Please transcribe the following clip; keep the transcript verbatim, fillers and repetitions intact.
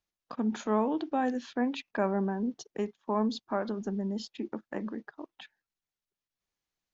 Controlled by the French government, it forms part of the Ministry of Agriculture.